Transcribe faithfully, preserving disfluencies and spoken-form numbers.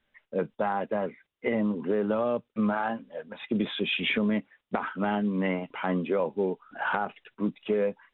بعد از انقلاب من مثل بیست و ششم بهمن پنجاه و هفت بود که